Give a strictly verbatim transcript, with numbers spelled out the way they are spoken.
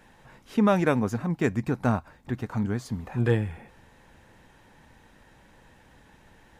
희망이란 것을 함께 느꼈다 이렇게 강조했습니다. 네.